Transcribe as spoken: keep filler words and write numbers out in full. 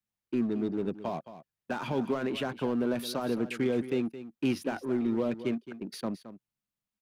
in the middle of the park. That whole Granit Xhaka on the left side of a trio thing, is that really working? I think some